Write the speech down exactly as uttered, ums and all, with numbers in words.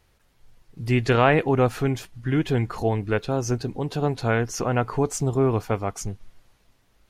Die drei oder fünf Blütenkronblätter sind im unteren Teil zu einer kurzen Röhre verwachsen.